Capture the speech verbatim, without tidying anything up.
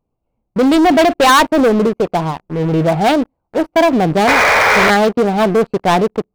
बिल्ली ने बड़े प्यार से लोमड़ी से कहा, लोमड़ी बहन उस तरफ मत जाना, सुना है कि वहाँ दो शिकारी